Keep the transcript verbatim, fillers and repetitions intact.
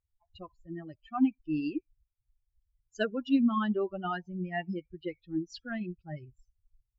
laptops and electronic gear. So would you mind organising the overhead projector and screen, please?